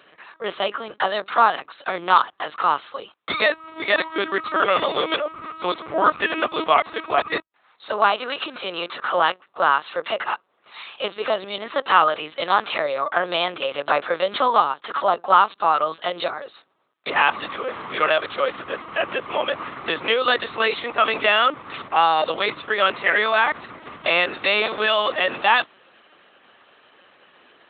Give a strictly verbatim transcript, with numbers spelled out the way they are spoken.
recycling other products are not as costly. We get, we get a good return on aluminum, so it's worth it in the blue box to collect it. So why do we continue to collect glass for pickup? It's because municipalities in Ontario are mandated by provincial law to collect glass bottles and jars. We have to do it. We don't have a choice at this, at this moment. There's new legislation coming down, uh, the Waste Free Ontario Act, and they will, and that